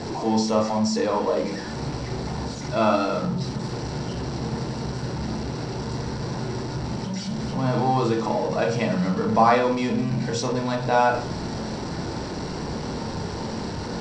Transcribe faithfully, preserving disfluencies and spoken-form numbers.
cool stuff on sale, like uh, what, what was it called? I can't remember. Biomutant or something like that.